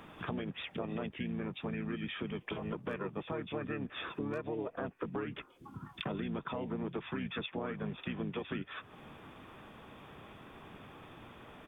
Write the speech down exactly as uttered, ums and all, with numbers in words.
coming on nineteen minutes when he really should have done better. The sides went in level at the break. Ali McColgan with the free just wide, and Stephen Duffy